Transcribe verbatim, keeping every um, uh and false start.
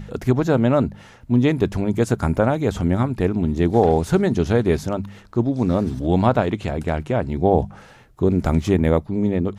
어떻게 보자면은 문재인 대통령께서 간단하게 소명하면 될 문제고 서면 조사에 대해서는 그 부분은 무엄하다 이렇게 이야기할 게 아니고 그건 당시에 내가 국민의